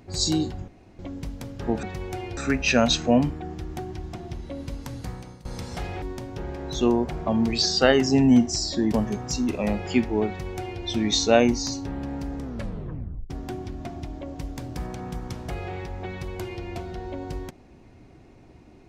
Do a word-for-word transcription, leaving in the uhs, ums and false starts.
see for free transform. So I'm resizing it, so you Control T on your keyboard to resize.